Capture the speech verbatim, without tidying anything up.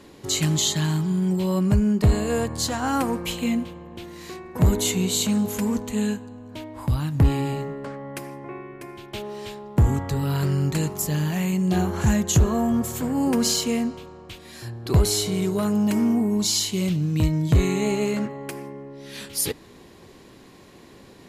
墙上我们的照片，过去幸福的画面，不断地在脑海中浮现，多希望能无限绵延。